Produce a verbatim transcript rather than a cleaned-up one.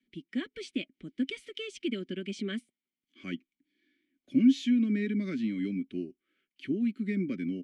ピックアップしてポッドキャスト形式でお届けします。はい。今週のメールマガジンを読むと、教育現場での